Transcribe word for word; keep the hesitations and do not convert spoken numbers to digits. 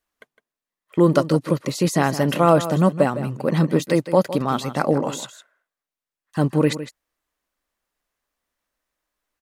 Lunta tuprutti sisään sen raoista nopeammin kuin hän pystyi potkimaan sitä ulos. Hän puristi